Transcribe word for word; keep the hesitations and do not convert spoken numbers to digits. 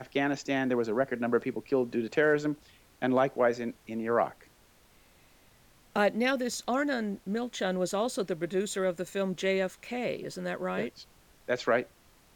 Afghanistan, there was a record number of people killed due to terrorism, and likewise in, in Iraq. Uh, now, this Arnon Milchan was also the producer of the film J F K, isn't that right? That's, that's right.